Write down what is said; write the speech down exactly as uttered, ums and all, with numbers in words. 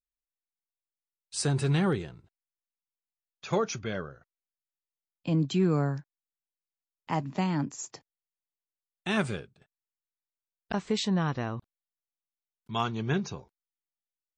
Centenarian. Torchbearer. Endure. Advanced. Avid. Aficionado. Monumental.